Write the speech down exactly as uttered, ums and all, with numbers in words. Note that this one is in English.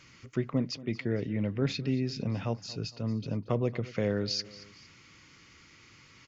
frequent speaker at universities and health systems and public affairs